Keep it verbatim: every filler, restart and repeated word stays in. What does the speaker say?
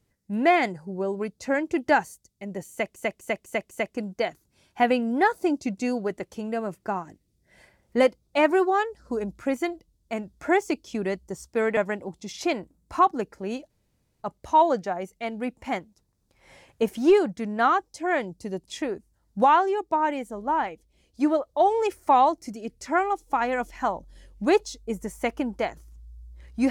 Men who will return to dust and the sec, sec, sec, sec, second death, having nothing to do with the kingdom of God. Let everyone who imprisoned and persecuted the spirit of Reverend Ok Shin publicly apologize and repent. If you do not turn to the truth while your body is alive, you will only fall to the eternal fire of hell, which is the second death.